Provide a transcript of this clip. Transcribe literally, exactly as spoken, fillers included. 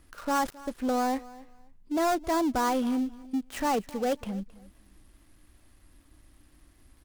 crossed the floor, knelt down by him, and tried to wake him.